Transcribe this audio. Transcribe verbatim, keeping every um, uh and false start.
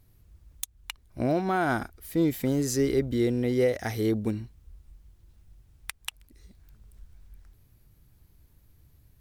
Nwoma a mfimfini dze ebien no yɛ ahabun.